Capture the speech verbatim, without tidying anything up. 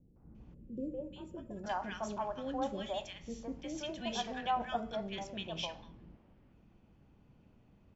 Based on the graph from our four leaders, the situation now appears manageable.